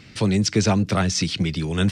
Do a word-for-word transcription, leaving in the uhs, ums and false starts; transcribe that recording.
von insgesamt dreißig Millionen